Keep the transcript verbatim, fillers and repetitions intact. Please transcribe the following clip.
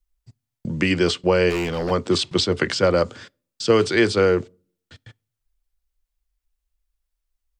be this way, and I want this specific setup. So it's it's a